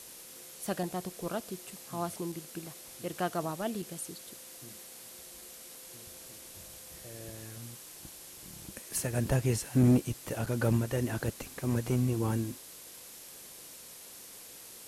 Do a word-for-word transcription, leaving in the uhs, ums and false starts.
sagantaa tokko irratti jechuudha hawaasni bilbila ergaa gabaabaa liigasi jechuudha. Sagantaa keessaan itti akka gammadan akka itti gammadinni waan